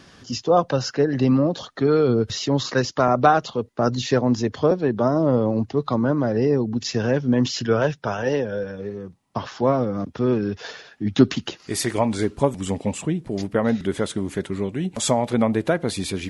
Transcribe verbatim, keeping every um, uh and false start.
histoire parce qu'elle démontre que euh, si on se laisse pas abattre par différentes épreuves, eh ben euh, on peut quand même aller au bout de ses rêves, même si le rêve paraît euh, parfois un peu utopique. Et ces grandes épreuves vous ont construit pour vous permettre de faire ce que vous faites aujourd'hui. Sans rentrer dans le détail, parce qu'il ne s'agit